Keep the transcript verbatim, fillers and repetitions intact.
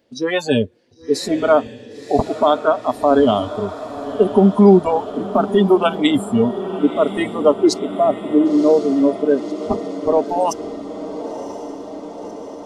Gese e sembra occupata a fare altro. E concludo ripartendo dall'inizio, ripartendo da queste parti del nostre proposte